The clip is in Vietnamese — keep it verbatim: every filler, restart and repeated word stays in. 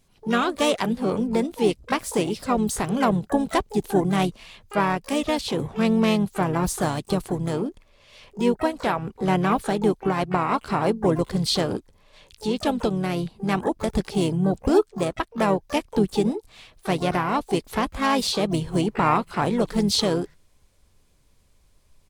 Nó gây ảnh hưởng đến việc bác sĩ không sẵn lòng cung cấp dịch vụ này và gây ra sự hoang mang và lo sợ cho phụ nữ. Điều quan trọng là nó phải được loại bỏ khỏi Bộ luật hình sự. Chỉ trong tuần này, Nam Úc đã thực hiện một bước để bắt đầu các tu chính, và do đó việc phá thai sẽ bị hủy bỏ khỏi luật hình sự.